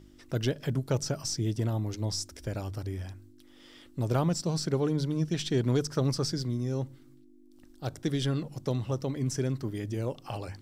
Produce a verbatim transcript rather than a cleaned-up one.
Takže edukace asi jediná možnost, která tady je. Nad rámec toho si dovolím zmínit ještě jednu věc k tomu, co jsi zmínil. Activision o tomhletom incidentu věděl, ale